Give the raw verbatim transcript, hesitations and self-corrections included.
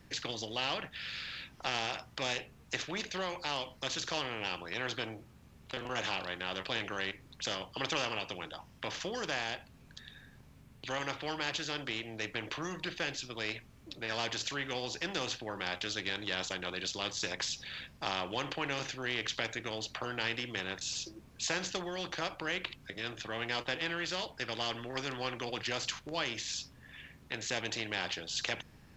Goals allowed. Uh, but if we throw out, let's just call it an anomaly. Inter's been, they're red hot right now. They're playing great. So I'm going to throw that one out the window. Before that, Verona, four matches unbeaten. They've been proved defensively. They allowed just three goals in those four matches. Again, yes, I know they just allowed six. Uh, one point oh three expected goals per ninety minutes. Since the World Cup break, again, throwing out that Inter result, they've allowed more than one goal just twice in seventeen matches. Kept